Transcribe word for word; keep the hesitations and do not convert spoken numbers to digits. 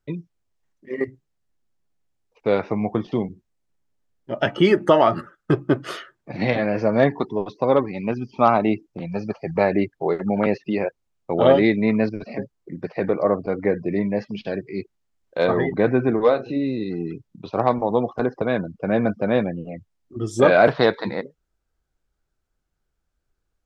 ايه. في في ام كلثوم. اكيد طبعا. يعني انا زمان كنت بستغرب هي الناس بتسمعها ليه؟ هي الناس بتحبها ليه؟ هو ايه المميز فيها؟ هو اه، ليه ليه الناس بتحب بتحب القرف ده بجد؟ ليه الناس مش عارف ايه؟ أه صحيح. وبجد دلوقتي بصراحة الموضوع مختلف تماما تماما تماما يعني. أه بالظبط. عارف هي بتنقل